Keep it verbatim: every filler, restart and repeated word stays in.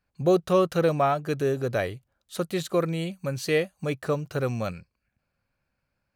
बौद्ध धोरोमा गोदो गोदाय छत्तीसगढ़नि मोनसे मैखोम धोरोममोन।